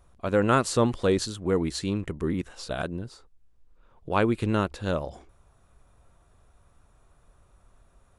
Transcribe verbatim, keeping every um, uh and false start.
Are there not some places where we seem to breathe sadness? Why we cannot tell.